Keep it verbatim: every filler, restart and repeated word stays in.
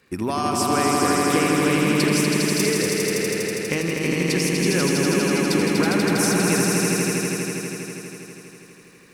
He lost weight or gained weight, he just did it. And he just, you know, leaned into it rather than seeing it